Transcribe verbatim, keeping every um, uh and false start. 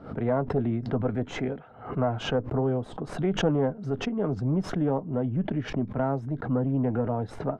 Prijatelji, dober večer. Naše projevsko srečanje začenjam z mislijo na jutrišnji praznik Marijinega rojstva.